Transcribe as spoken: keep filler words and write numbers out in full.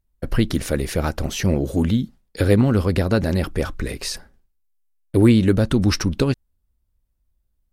Appris qu'il fallait faire attention au roulis, Raymond le regarda d'un air perplexe. « Oui, le bateau bouge tout le temps.